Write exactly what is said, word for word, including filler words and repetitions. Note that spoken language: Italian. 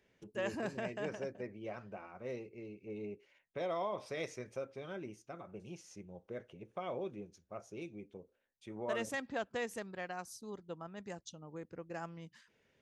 su Mediaset e via andare, e- e- però se è sensazionalista va benissimo perché fa audience, fa seguito, ci Per vuole. esempio, a te sembrerà assurdo, ma a me piacciono quei programmi